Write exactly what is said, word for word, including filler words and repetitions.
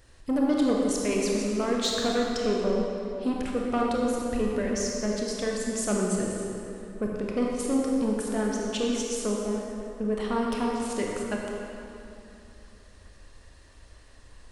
In the middle of the space was a large covered table, heaped with bundles of papers, registers and summonses, with magnificent inkstands of chased silver, and with high candlesticks at the